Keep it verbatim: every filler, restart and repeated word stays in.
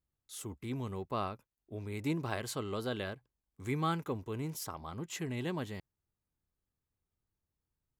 सुटी मनोवपाक उमेदीन भायर सरलों जाल्यार विमान कंपनीन सामानूच शेणयलें म्हाजें.